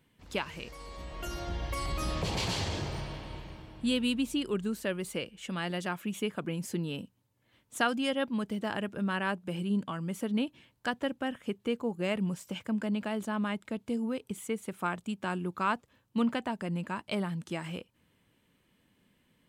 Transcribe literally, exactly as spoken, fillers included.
क्या है। ये बीबीसी उर्दू सर्विस है। शुमाइला जाफरी से खबरें सुनिए। सऊदी अरब, मुत्तहिदा अरब इमारात, बहरीन और मिस्र ने कतर पर खित्ते को गैर मुस्तहकम करने का इल्ज़ाम आयद करते हुए इससे सिफारती ताल्लुकात मुनक़ता करने का ऐलान किया है।